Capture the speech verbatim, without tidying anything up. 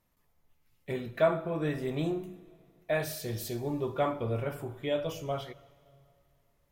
El campo de Jenin es el segundo campo de refugiados más grande.